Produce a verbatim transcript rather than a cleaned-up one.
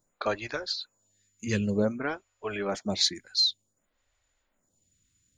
collides, i el novembre, olives marcides.